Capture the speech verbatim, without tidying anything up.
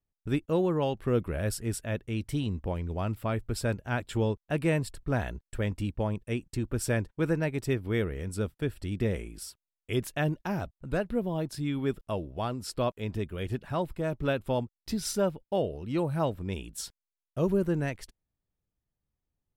The overall progress is at eighteen point one five percent actual against plan twenty point eight two percent with a negative variance of fifty days. It's an app that provides you with a one-stop integrated healthcare platform to serve all your health needs. Over the next